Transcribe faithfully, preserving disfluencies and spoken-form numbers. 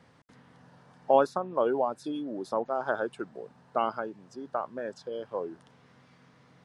外甥女話知湖秀街係喺屯門，但係唔知搭咩車去